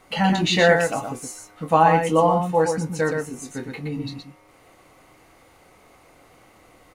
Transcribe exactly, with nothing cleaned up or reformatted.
County Sheriff's Office provides law enforcement services for the community.